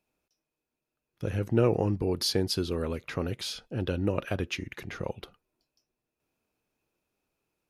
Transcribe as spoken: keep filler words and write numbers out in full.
They have no onboard sensors or electronics and are not attitude controlled.